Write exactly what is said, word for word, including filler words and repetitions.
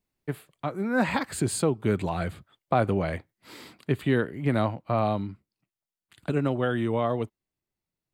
if uh, and the Hex is so good live, by the way. If you're, you know, um, I don't know where you are with